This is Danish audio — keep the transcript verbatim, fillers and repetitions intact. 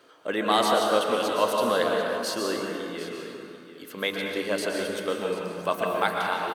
Og det er meget svært spørgsmål, så ofte når jeg sidder i, i, i formatet som det her, så er det sådan et spørgsmål, hvorfor magt har